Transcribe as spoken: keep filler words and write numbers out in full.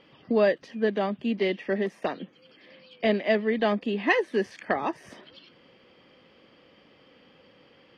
what the donkey did for his son. And every donkey has this cross.